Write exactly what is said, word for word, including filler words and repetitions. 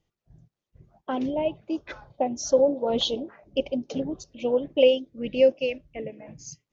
Unlike the console version, it includes role-playing video game elements.